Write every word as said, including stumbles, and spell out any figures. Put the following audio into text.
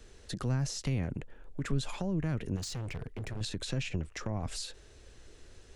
It's a glass stand, which was hollowed out in the center into a succession of troughs.